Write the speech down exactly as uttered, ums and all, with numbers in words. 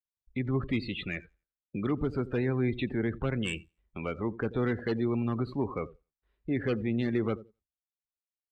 и двухтысячных. Группа состояла из четверых парней, вокруг которых ходило много слухов. Их обвиняли в